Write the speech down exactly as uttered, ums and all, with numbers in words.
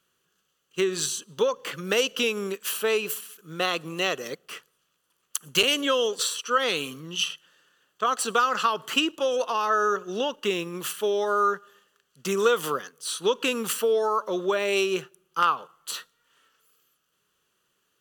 his book, Making Faith Magnetic, Daniel Strange talks about how people are looking for deliverance, looking for a way out.